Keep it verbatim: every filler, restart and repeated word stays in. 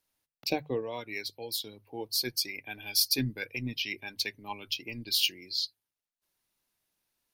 Takoradi is also a port city and has timber, energy and technology industries.